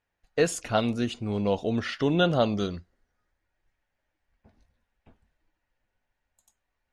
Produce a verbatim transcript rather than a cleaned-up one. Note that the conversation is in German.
Es kann sich nur noch um Stunden handeln.